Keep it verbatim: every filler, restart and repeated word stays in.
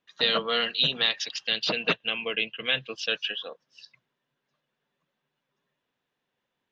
There were an Emacs extension that numbered incremental search results.